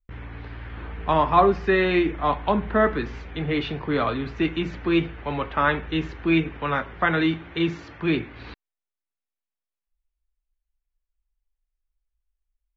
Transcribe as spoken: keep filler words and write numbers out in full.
Uh, how to say uh, on purpose in Haitian Creole. You say esprit one more time, esprit, finally esprit.